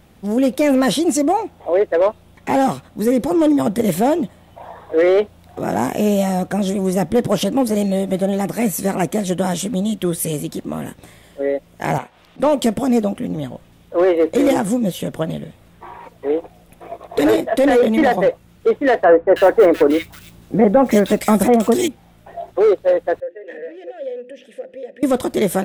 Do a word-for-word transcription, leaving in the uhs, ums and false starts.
Vous voulez quinze machines, c'est bon? Oui, c'est bon. Alors, vous allez prendre mon numéro de téléphone. Oui. Voilà, et euh, quand je vais vous appeler prochainement, vous allez me, me donner l'adresse vers laquelle je dois acheminer tous ces équipements-là. Oui. Voilà. Donc, prenez donc le numéro. Oui, j'ai Il est à vous, monsieur, prenez-le. Oui. Tenez, tenez le numéro. Ici, là, c'est sorti inconnu. Mais donc, c'est entrée inconnue? Oui, c'est sorti. Il y a une touche qu'il faut appuyer. Appuyez votre téléphone.